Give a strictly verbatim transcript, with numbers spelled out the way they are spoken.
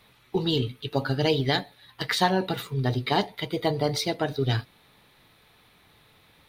Humil i poc agraïda, exhala el perfum delicat que té tendència a perdurar.